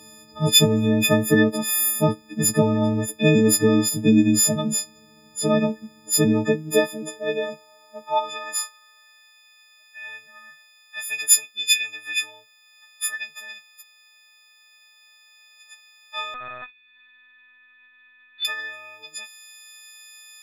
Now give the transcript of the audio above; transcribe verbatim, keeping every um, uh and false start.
I'll show you and try to figure out what is going on with any of this goes to be these sounds, so I don't, so you don't get deafened. I do apologize. And uh, I think it's in each individual friggin' thing. Uh,